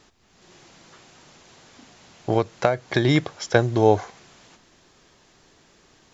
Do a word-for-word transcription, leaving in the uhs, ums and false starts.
вот так клип standoff